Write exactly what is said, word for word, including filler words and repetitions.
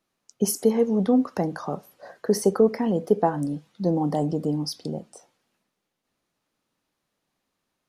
Espérez-vous donc, Pencroff, que ces coquins l'aient épargné? demanda Gédéon Spilett.